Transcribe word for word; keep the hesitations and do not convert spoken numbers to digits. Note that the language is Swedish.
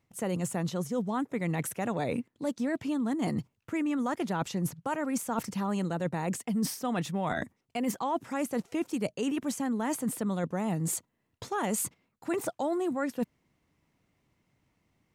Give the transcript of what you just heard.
Setting essentials you'll want for your next getaway, like European linen, premium luggage options, buttery soft Italian leather bags, and so much more. And is all priced at fifty to eighty percent less than similar brands. Plus, Quince only works with